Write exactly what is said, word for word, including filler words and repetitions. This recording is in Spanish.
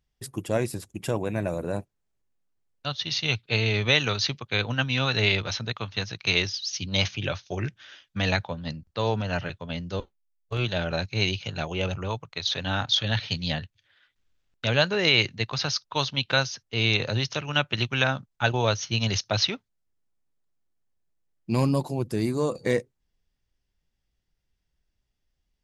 Escuchaba y se escucha buena, la verdad. No, sí, sí, eh, velo, sí, porque un amigo de bastante confianza que es cinéfilo a full me la comentó, me la recomendó y la verdad que dije la voy a ver luego porque suena, suena genial. Y hablando de, de cosas cósmicas, eh, ¿has visto alguna película, algo así en el espacio? No, no, como te digo, eh,